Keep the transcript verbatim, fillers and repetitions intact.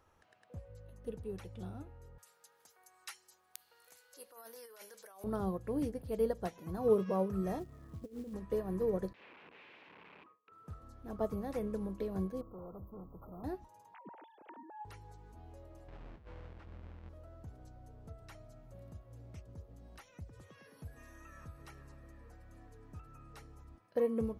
திருப்பி விட்டுக்கலாம். இப்போ வந்து இது வந்து ப்ரௌன் ஆகட்டும். இதுக்கு இடையில பார்த்தீங்கன்னா ஒரு பவுலில் ரெண்டு முட்டையை வந்து உடச்சி நான் பார்த்தீங்கன்னா ரெண்டு முட்டையை வந்து இப்போ உடச்சி ஊற்றிக்கிறேன். ரெண்டு முட்டை